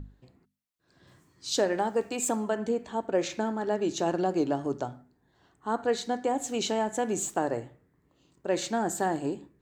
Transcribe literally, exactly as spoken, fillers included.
शरणागती संबंधित हा प्रश्न मला विचारला गेला होता. हा प्रश्न त्याच विषयाचा विस्तार आहे. प्रश्न असा आहे,